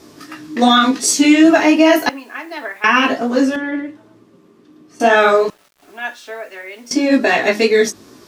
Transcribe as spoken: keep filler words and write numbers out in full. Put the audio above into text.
long tube, I guess. I mean, I've never had a lizard, so I'm not sure what they're into, but I figure